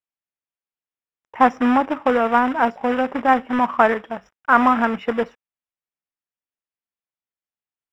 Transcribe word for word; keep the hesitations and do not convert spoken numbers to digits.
تصمیمات خداوند از قدرت درک ما خارج است، اما همیشه به